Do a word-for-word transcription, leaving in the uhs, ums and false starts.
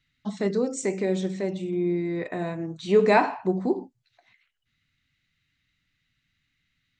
J'en fais d'autres, c'est que je fais du, euh, du yoga beaucoup.